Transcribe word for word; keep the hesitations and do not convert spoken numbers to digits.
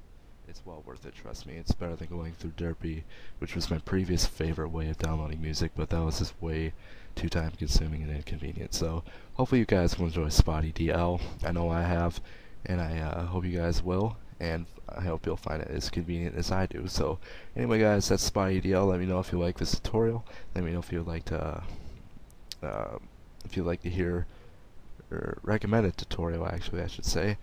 It's well worth it, trust me. It's better than going through Derpy, which was my previous favorite way of downloading music, but that was just way too time consuming and inconvenient. So hopefully you guys will enjoy Spotty D L. I know I have, and I uh, hope you guys will, and I hope you'll find it as convenient as I do. So anyway guys, that's Spotty D L. Let me know if you like this tutorial. Let me know if you'd like to uh, uh, if you'd like to hear or recommend a tutorial, actually I should say.